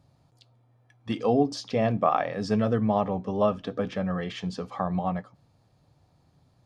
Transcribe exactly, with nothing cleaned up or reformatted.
The Old Standby is another model beloved by generations of harmonica players.